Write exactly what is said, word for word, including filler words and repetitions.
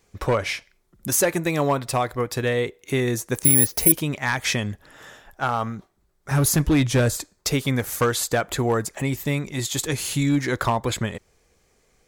push. The second thing I wanted to talk about today is the theme is taking action. Um, how simply just taking the first step towards anything is just a huge accomplishment.